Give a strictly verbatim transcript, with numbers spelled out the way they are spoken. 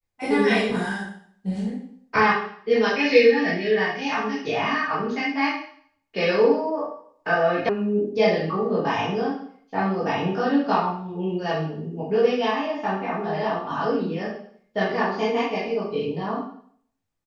Thấy nó Nhưng hay mà. Ừm. À, nhưng mà cái phim đó hình như là cái ông tác giả ổng sáng tác, kiểu, ờ, trong gia đình của người bạn á, xong người bạn có đứa con là một đứa bé gái á, xong cái ổng lại đó ổng ở gì á, xong cái ổng sáng tác ra cái câu chuyện đó.